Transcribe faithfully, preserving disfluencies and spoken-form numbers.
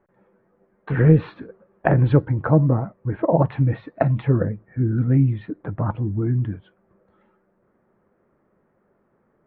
Drizzt ends up in combat, with Artemis Entreri, who leaves the battle wounded.